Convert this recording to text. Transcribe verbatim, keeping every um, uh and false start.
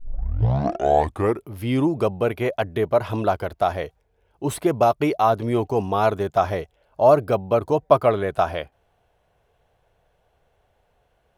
کر ویرو گبر کے اڈے پر حملہ کرتا ہے، اس کے باقی آدمیوں کو مار دیتا ہے اور گبر کو پکڑ لیتا ہے۔